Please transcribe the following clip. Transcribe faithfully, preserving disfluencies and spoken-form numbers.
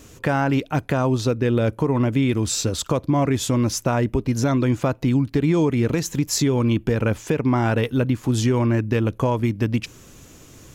locali a causa del coronavirus. Scott Morrison sta ipotizzando infatti ulteriori restrizioni per fermare la diffusione del covid diciannove.